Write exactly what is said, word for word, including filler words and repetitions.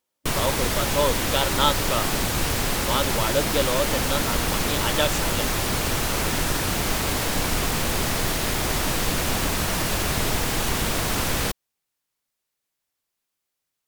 शिरकाव करपाचो अधिकार ना तुका. वाद वाडत गेलो तेन्ना नागपांनी आजाक सांगलें.